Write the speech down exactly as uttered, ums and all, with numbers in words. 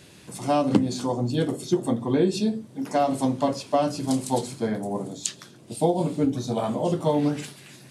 De vergadering is georganiseerd op verzoek van het college in het kader van de participatie van de volksvertegenwoordigers. De volgende punten zullen aan de orde komen.